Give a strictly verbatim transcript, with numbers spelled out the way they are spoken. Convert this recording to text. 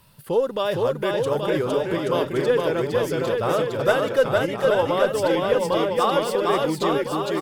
Four by hundred ચોપડીઓમાં વિજય તરફ જતા American American અવાજ સ્ટેડિયમમાં તાર સુરે ગૂંજ્યું.